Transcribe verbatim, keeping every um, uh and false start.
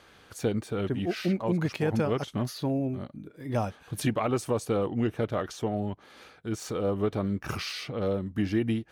Akzent, äh, wie um, umgekehrter wird, Akzent, ne? Ja. Egal. Im Prinzip alles, was der umgekehrte Akzent ist, äh, wird dann krsch, äh, Bigedi